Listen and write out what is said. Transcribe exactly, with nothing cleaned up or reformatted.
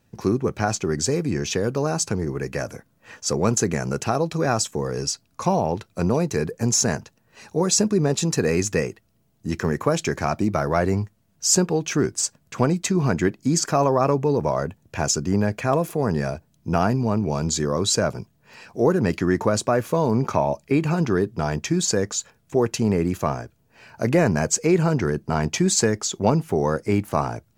Include what Pastor Xavier shared the last time we were together. So once again, the title to ask for is Called, Anointed, and Sent, or simply mention today's date. You can request your copy by writing Simple Truths, twenty-two hundred East Colorado Boulevard, Pasadena, California, nine one one zero seven. Or to make your request by phone, call eight hundred, nine two six, one four eight five. Again, that's eight hundred, nine two six, one four eight five.